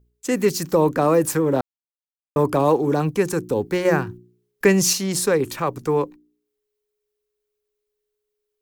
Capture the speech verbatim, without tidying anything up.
这就是杜高的厝啦。杜高有人叫做杜伯啊，跟蟋蟀差不多。